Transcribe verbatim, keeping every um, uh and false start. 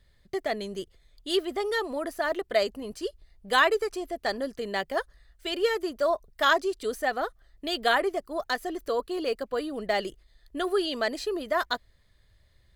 తన్నింది. ఈ విధంగా మూడుసార్లు ప్రయత్నించి, గాడిదచేత తన్నులు తిన్నాక, ఫిర్యాదితో కాజీ చూశావా, నీ గాడిదకు అసలు తోకే లేకపోయి ఉండాలి, నువ్వు ఈ మనిషిమీద